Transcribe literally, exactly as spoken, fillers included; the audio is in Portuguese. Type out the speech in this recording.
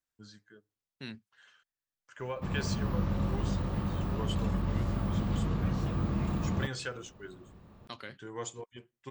música. Hum. Porque, eu, porque assim, eu, eu, ouço, eu gosto de ouvir muito, mas eu gosto de experienciar as coisas. Okay. Então eu gosto de ouvir